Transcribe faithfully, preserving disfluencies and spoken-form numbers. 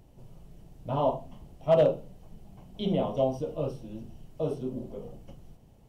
然后它的一秒钟是二十二十五个